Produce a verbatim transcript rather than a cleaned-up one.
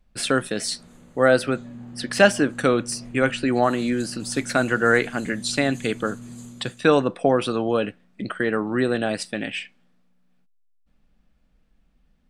the surface, whereas with successive coats you actually want to use some six hundred or eight hundred sandpaper to fill the pores of the wood and create a really nice finish.